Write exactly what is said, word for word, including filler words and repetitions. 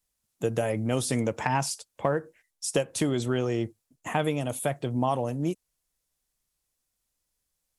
the diagnosing the past part. Step two is really having an effective model. And